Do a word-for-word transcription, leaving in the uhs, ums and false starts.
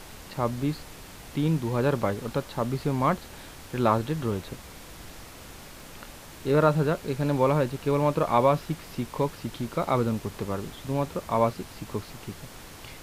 ছাব্বিশ তিন দু হাজার বাইশ অর্থাৎ ছাব্বিশে মার্চ লাস্ট ডেট রয়েছে। এবার আসা যাক, এখানে বলা হয়েছে কেবলমাত্র আবাসিক শিক্ষক শিক্ষিকা আবেদন করতে পারবে, শুধুমাত্র আবাসিক শিক্ষক শিক্ষিকা।